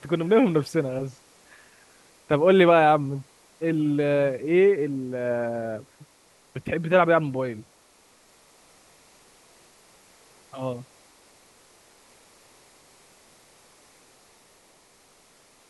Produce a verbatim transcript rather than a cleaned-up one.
كنا بنفهم نفسنا بس. طب قول لي بقى يا عم، ال ايه ال بتحب تلعب ايه على الموبايل؟ اه.